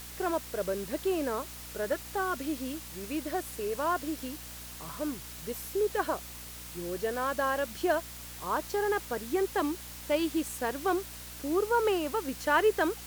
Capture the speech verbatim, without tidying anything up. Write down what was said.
क्रमप्रबन्धकेन प्रदत्ताभिः विविधसेवाभिः अहं विस्मितः। योजनादारभ्य आचरणपर्यन्तं तैः सर्वं पूर्वमेव विचारितम्